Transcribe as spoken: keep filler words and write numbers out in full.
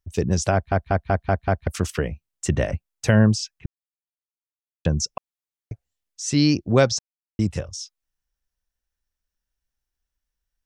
fitness dot com for free today. Terms, conditions, see website details.